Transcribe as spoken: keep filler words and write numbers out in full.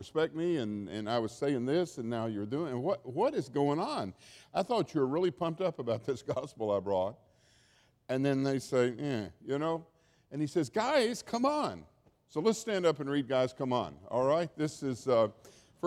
respect me, and, and I was saying this, and now you're doing, and what, what is going on? I thought you were really pumped up about this gospel I brought. And then they say, eh, you know, and he says, guys, come on. So let's stand up and read, guys, come on. All right, this is uh,